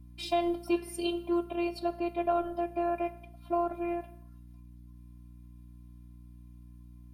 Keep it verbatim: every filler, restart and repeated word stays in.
Shelf sits in two trays located on the direct floor rear.